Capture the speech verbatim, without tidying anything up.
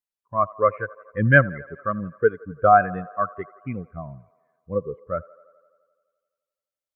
across Russia in memory of the Kremlin critic who died in an Arctic penal colony. One of those press